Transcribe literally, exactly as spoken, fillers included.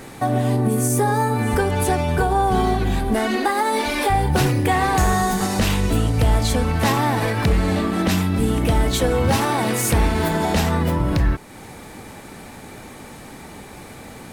네 손 꼭 잡고 난 말해볼까 네가 좋다고 네가 좋아서